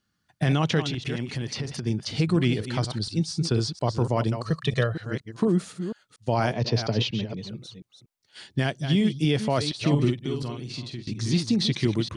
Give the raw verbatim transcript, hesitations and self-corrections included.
And Nitro T P M can attest to the integrity of customers' instances by providing cryptographic proof via attestation mechanisms. Now, U E F I Secure Boot builds on E C two's existing Secure Boot